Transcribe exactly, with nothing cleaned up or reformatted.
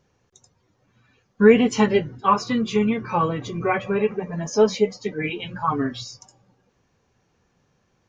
Reed attended Austin Junior College and graduated with an associate's degree in commerce.